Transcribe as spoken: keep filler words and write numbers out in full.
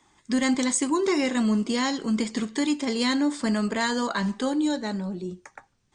Durante la Segunda Guerra Mundial, un destructor italiano fue nombrado Antonio Danoli.